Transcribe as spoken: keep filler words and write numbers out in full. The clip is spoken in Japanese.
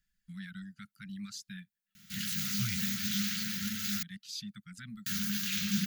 をやる学科にいまして、歴史とか全部